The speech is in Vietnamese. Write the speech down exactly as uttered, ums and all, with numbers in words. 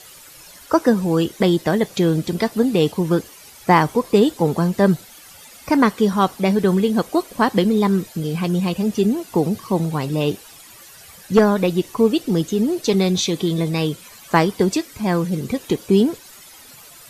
có cơ hội bày tỏ lập trường trong các vấn đề khu vực và quốc tế cùng quan tâm. Khai mạc kỳ họp Đại hội đồng Liên Hợp Quốc khóa bảy mươi lăm ngày hai mươi hai tháng chín cũng không ngoại lệ. Do đại dịch covid mười chín cho nên sự kiện lần này phải tổ chức theo hình thức trực tuyến.